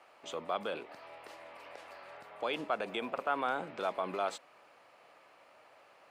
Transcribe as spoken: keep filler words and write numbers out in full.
Zobabel. Poin pada game pertama delapan belas.